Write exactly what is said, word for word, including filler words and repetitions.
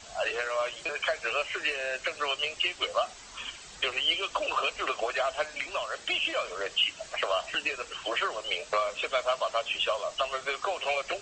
也是吧，已经开始和世界政治文明接轨了。就是一个共和制的国家，它的领导人必须要有任期的，是吧？世界的普世文明，是吧？现在他把它取消了，那么就构成了中